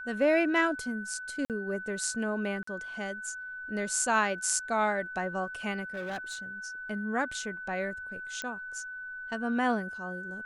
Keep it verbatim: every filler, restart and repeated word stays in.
The very mountains, too, with their snow-mantled heads, and their sides scarred by volcanic eruptions, and ruptured by earthquake shocks, have a melancholy look.